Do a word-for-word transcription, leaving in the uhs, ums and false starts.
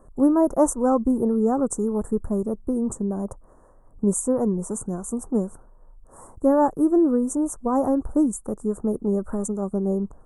We might as well be in reality what we played at being tonight, Mister and Missus Nelson Smith. There are even reasons why I'm pleased that you've made me a present of the name,